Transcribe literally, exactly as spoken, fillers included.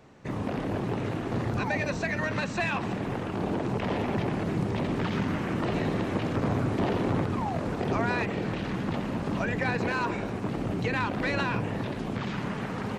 I'm making the second run myself. All right. All you guys now, get out, bail out.